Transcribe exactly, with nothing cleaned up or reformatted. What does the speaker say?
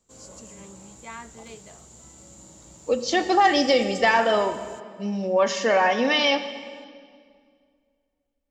就是瑜伽之类的。我其实不太理解瑜伽的模式啦，因为